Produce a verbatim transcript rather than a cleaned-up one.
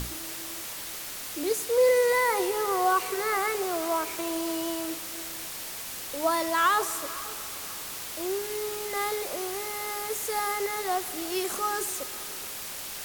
بسم الله الرحمن الرحيم والعصر إن الإنسان لفي خسر